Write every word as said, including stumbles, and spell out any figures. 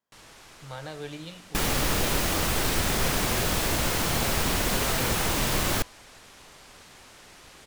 மனவெளியில்